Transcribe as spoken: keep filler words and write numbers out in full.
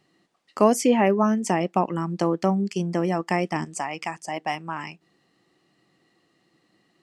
嗰次喺灣仔博覽道東見到有雞蛋仔格仔餅賣